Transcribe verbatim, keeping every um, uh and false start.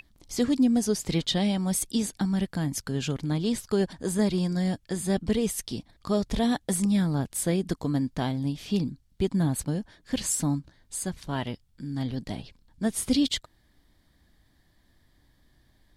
Сьогодні ми зустрічаємось із американською журналісткою Заріною Забрискі, котра зняла цей документальний фільм під назвою «Херсон. Сафарі на людей». Над стрічкою